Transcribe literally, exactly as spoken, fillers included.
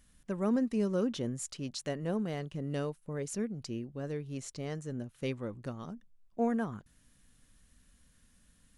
The Roman theologians teach that no man can know for a certainty whether he stands in the favor of God or not.